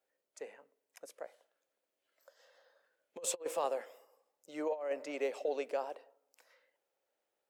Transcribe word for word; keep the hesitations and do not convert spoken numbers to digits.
to him. Let's pray. Most Holy Father, you are indeed a holy God.